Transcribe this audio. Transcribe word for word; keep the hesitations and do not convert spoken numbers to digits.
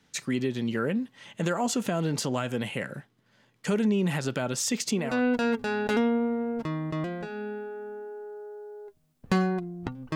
excreted in urine, and they're also found in saliva and hair. Cotinine has about a sixteen hour...